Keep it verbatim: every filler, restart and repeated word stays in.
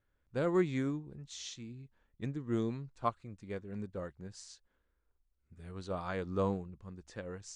There were you and she in the room, talking together in the darkness. There was I alone upon the terrace.